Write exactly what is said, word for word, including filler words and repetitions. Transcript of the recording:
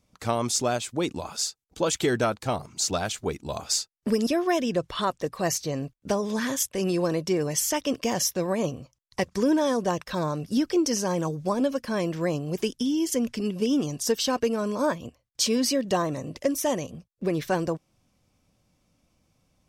com slash weight loss. plushcare.com slash weight loss. When you're ready to pop the question, the last thing you want to do is second-guess the ring. At Blue Nile dot com, you can design a one-of-a-kind ring with the ease and convenience of shopping online. Choose your diamond and setting. When you find the